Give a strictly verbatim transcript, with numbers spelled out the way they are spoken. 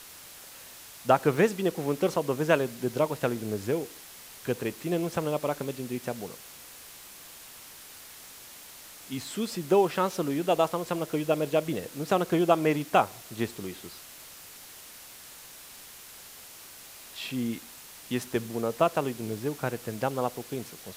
Dacă vezi binecuvântări sau dovezi ale de dragoste a lui Dumnezeu către tine, nu înseamnă neapărat că mergi în direcția bună. Iisus îi dă o șansă lui Iuda, dar asta nu înseamnă că Iuda mergea bine. Nu înseamnă că Iuda merita gestul lui Iisus. Și este bunătatea lui Dumnezeu care te îndeamnă la pocăință, cum